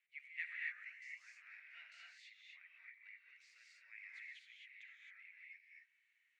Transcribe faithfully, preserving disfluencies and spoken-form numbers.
You've never had things slide by us, she replied quickly with a sudden glance which made him turn away again.